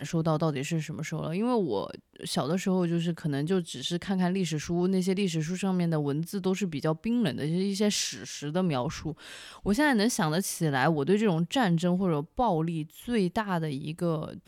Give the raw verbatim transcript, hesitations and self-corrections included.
受到到底是什么时候了，因为我小的时候就是可能就只是看看历史书，那些历史书上面的文字都是比较冰冷的，就是一些史实的描述。我现在能想得起来，我对这种战争或者暴力最大的一个